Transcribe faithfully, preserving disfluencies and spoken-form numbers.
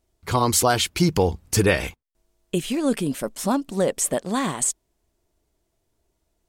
com slash people today. If you're looking for plump lips that last,